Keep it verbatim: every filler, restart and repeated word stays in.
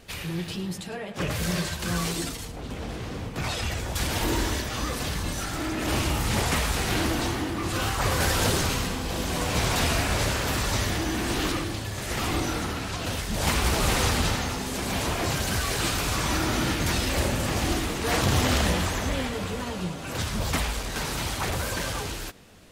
Blue team's turret has been destroyed.